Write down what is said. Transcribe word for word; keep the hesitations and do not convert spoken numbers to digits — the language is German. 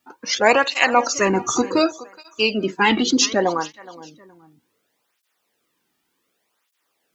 schleuderte er noch seine Krücke gegen die feindlichen Stellungen.